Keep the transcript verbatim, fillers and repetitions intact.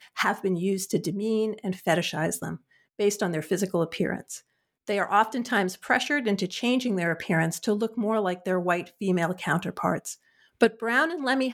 have been used to demean and fetishize them based on their physical appearance. They are oftentimes pressured into changing their appearance to look more like their white female counterparts. But Brown and Lemme